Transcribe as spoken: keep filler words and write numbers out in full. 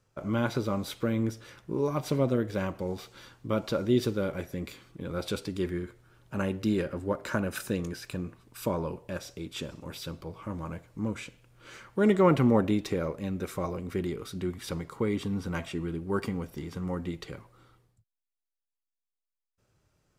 masses on springs, lots of other examples, but uh, these are the, I think, you know, that's just to give you an idea of what kind of things can follow S H M, or simple harmonic motion. We're going to go into more detail in the following videos, doing some equations and actually really working with these in more detail.